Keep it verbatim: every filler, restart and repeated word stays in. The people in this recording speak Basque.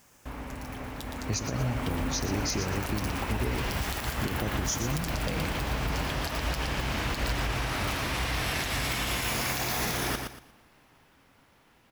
Espainiako selekzioarekin ere jokatu zuen lehen.